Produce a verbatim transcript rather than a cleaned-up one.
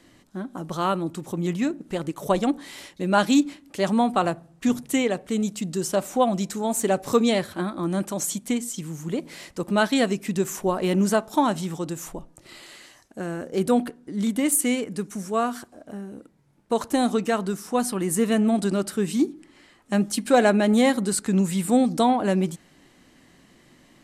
Hein, Abraham en tout premier lieu, le père des croyants, mais Marie, clairement par la pureté, la plénitude de sa foi, on dit souvent c'est la première, hein, en intensité si vous voulez. Donc Marie a vécu de foi et elle nous apprend à vivre de foi. Euh, et donc l'idée c'est de pouvoir euh, porter un regard de foi sur les événements de notre vie, un petit peu à la manière de ce que nous vivons dans la méditation.